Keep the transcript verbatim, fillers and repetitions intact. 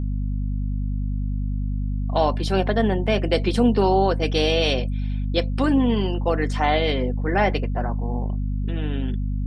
어, 비숑에 빠졌는데, 근데 비숑도 되게 예쁜 거를 잘 골라야 되겠더라고. 음.